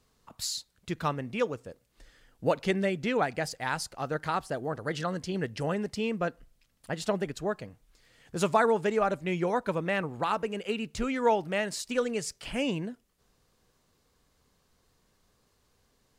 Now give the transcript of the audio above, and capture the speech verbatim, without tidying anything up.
cops to come and deal with it. What can they do? I guess ask other cops that weren't originally on the team to join the team, but I just don't think it's working. There's a viral video out of New York of a man robbing an eighty-two-year-old man, stealing his cane.